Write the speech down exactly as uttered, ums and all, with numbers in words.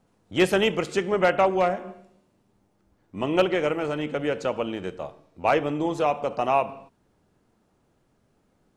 यह शनि वृश्चिक में बैठा हुआ है। मंगल के घर में शनि कभी अच्छा फल नहीं देता। भाई बंधुओं से आपका तनाव